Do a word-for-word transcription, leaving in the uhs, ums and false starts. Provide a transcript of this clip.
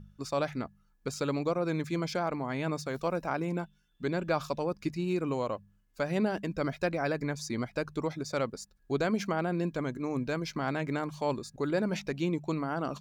لصالحنا، بس لمجرد إن في مشاعر معينة سيطرت علينا بنرجع خطوات كتير لورا. فهنا انت محتاج علاج نفسي، محتاج تروح لثيرابيست. وده مش معناه ان انت مجنون، ده مش معناه جنان خالص. كلنا محتاجين يكون معانا